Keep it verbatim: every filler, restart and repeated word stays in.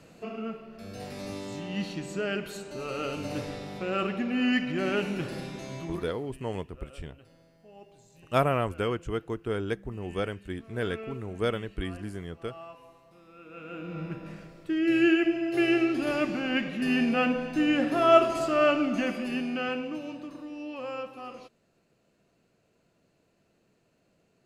Sich selbsten Vergnügen. Вздел е основната причина. Аран Рамсдел е човек, който е леко неуверен при... Не леко, неуверен е при излизанията.